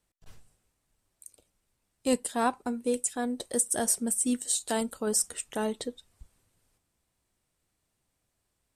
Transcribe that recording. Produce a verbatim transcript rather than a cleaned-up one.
Ihr Grab am Wegrand ist als massives Steinkreuz gestaltet.